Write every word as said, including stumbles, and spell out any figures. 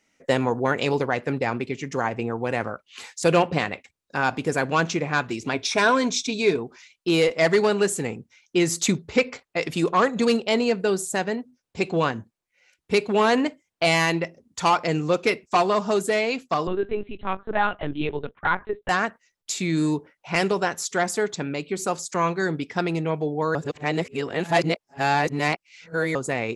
them or weren't able to write them down because you're driving or whatever. So don't panic uh, because I want you to have these. My challenge to you, is, everyone listening, is to pick, if you aren't doing any of those seven, pick one. Pick one and talk and look at, follow Jose, follow the things he talks about and be able to practice that to handle that stressor, to make yourself stronger and becoming a noble warrior. Jose.